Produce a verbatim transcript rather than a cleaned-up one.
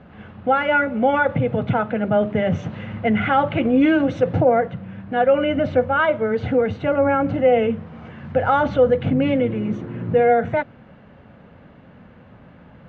Why aren't more people talking about this? And how can you support not only the survivors who are still around today, but also the communities that are affected?